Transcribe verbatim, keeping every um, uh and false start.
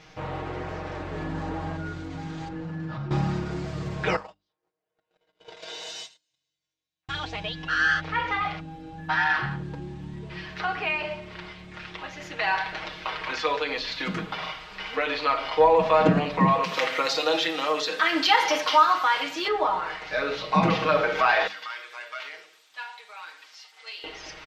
Girl. Oh, Sandy. Hi, Pat. Okay. What's this about? This whole thing is stupid. Freddie's not qualified to run for Auto Club president, and she knows it. I'm just as qualified as you are. As Auto Club advisor. Mind if I butt in? Doctor Barnes, please.